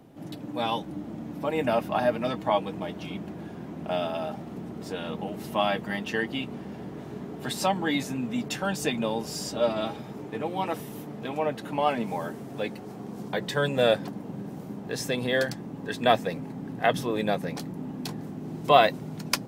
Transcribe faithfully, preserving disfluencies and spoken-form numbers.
Well, funny enough, I have another problem with my Jeep. Uh, it's an oh five Grand Cherokee. For some reason, the turn signals, uh, they don't want to they don't want it to come on anymore. Like, I turn the this thing here, there's nothing, absolutely nothing. But